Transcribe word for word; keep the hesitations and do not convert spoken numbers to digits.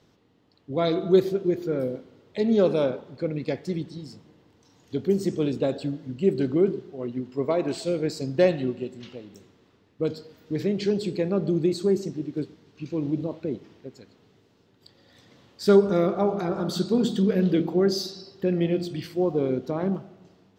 While with, with uh, any other economic activities, the principle is that you, you give the good or you provide a service and then you're getting paid. But with insurance, you cannot do this way simply because people would not pay. That's it. So uh, I'm supposed to end the course ten minutes before the time.